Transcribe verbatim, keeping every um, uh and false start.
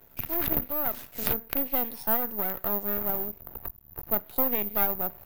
were developed to represent hardware overload reported by the